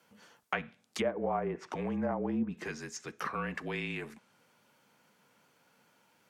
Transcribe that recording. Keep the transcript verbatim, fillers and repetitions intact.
I get why it's going that way because it's the current way of